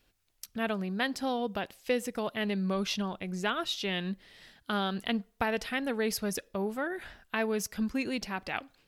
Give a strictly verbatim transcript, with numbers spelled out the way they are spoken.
not only mental, but physical and emotional exhaustion. Um, and by the time the race was over, I was completely tapped out.